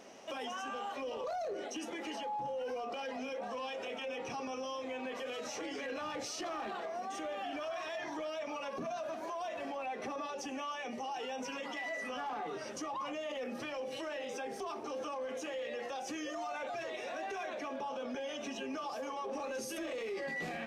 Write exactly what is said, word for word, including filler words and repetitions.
face to the floor. Just because you're poor or don't look right, they're going to come along and they're going to treat you like shite. So if you know it ain't right and want to put up a fight and want to come out tonight and party until it gets light, drop an E and feel free. Say fuck authority, and if that's who you want to be, then don't come bother me, because you're not who I want to see.